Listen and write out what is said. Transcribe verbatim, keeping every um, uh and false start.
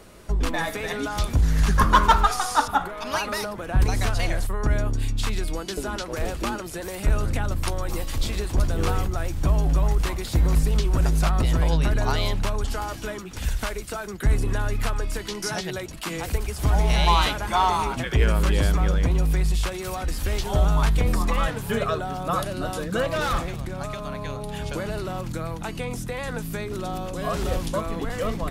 Bag I'm like back, but I need like something that's for real. She just want designer red bottoms in the hills, California. She just want the lime like gold, gold digger. She gon' see me when the time's right. Heard that little bro was trying to play me. Heard he talking crazy, now he coming to congratulate the kid. I think it's funny. Oh my god. Yeah, yeah, I'm in your face and show you all this fake love. Oh my god. I can't stand the fake love. I killed him, I killed him. Where the love go? I can't stand the fake love. Where the love go?